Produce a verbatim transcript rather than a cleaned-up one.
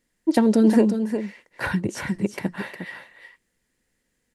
이 정도는 정도는 권이지 권이지 않을까. 않을까.